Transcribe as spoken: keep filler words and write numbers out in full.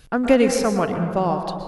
I'm getting somewhat involved.